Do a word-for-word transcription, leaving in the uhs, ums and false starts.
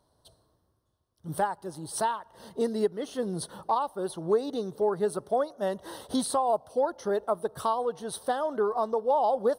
In fact, as he sat in the admissions office waiting for his appointment, he saw a portrait of the college's founder on the wall with